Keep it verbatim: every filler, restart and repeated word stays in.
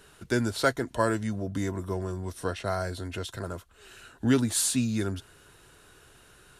But then the second part of you will be able to go in with fresh eyes and just kind of really see and